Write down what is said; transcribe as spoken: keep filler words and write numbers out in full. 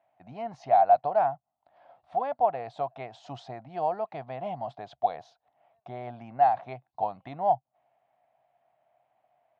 obediencia a la Torá, fue por eso que sucedió lo que veremos después, que el linaje continuó.